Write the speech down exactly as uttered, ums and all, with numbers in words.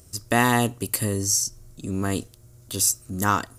It's bad because you might just not